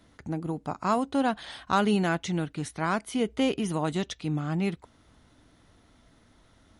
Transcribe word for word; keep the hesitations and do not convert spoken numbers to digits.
grupa autora, ali i način orkestracije te izvođački manir